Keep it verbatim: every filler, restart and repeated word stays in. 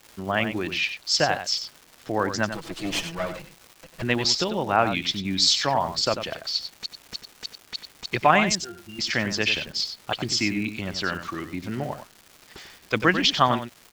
language sets for exemplification writing, and they will still allow you to use strong subjects. If I insert these transitions, I can see the answer improve even more. The British colony